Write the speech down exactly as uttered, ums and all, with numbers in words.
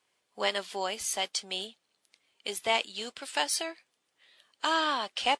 when a voice said to me, "Is that you, Professor?" "Ah, Captain